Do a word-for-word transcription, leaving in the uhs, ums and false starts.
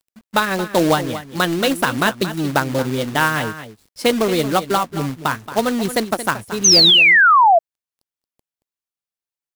บางตัวเนี่ยมันไม่สามารถไปยิงบางบริเวณได้เช่นบริเวณรอบๆมุมปากเพราะมันมีเส้นประสาทที่เลี้ยง